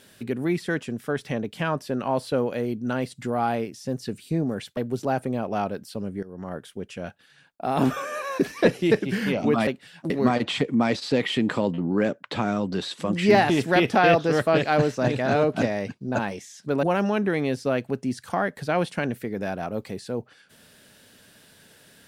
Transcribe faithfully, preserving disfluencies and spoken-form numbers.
good research and firsthand accounts, and also a nice, dry sense of humor. I was laughing out loud at some of your remarks, which, uh, um, yeah, which, my, like, my, my section called reptile dysfunction. Yes, reptile dysfunction. Right. I was like, okay, nice. But like, what I'm wondering is like with these cars, because I was trying to figure that out. Okay, so